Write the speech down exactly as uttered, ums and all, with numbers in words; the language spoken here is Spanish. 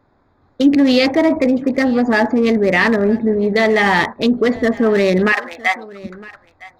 Incluía características basadas en el verano, incluida la encuesta sobre el mar Británico.